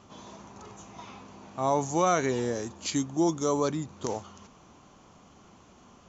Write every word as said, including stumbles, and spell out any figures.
авария чего говорить то